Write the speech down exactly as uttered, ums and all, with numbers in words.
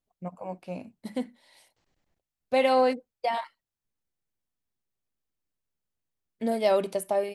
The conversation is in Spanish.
¿no? Como que, pero ya, no, ya ahorita está